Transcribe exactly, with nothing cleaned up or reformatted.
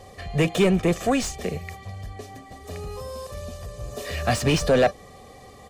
de quien te fuiste. ¿Has visto la